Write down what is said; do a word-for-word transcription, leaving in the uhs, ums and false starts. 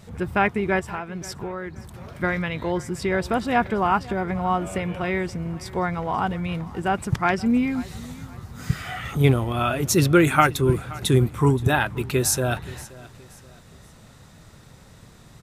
The fact that you guys haven't scored very many goals this year, especially after last year having a lot of the same players and scoring a lot, I mean, is that surprising to you? You know, uh, it's, it's very hard to, to improve that because uh,